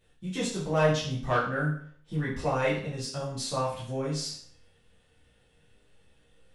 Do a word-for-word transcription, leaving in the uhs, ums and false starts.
"You just obliged me, partner," he replied in his own soft voice.